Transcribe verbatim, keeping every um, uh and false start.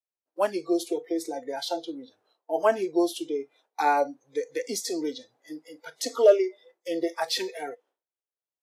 when he goes to a place like the Ashanti region, or when he goes to the um, the, the eastern region, and, and particularly in the Achim area.